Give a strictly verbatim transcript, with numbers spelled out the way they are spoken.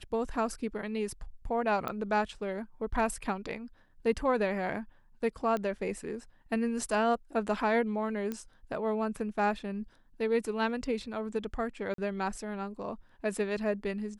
both housekeeper and niece poured out on the bachelor were past counting. They tore their hair, they clawed their faces, and in the style of the hired mourners that were once in fashion, they raised a lamentation over the departure of their master and uncle, as if it had been his